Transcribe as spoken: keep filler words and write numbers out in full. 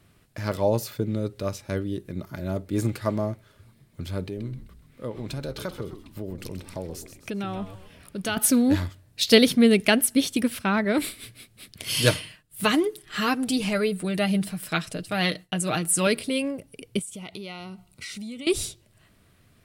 herausfindet, dass Harry in einer Besenkammer unter dem äh, unter der Treppe wohnt und haust. Genau. Und dazu ja. stelle ich mir eine ganz wichtige Frage. Ja. Wann haben die Harry wohl dahin verfrachtet? Weil, also als Säugling ist ja eher schwierig.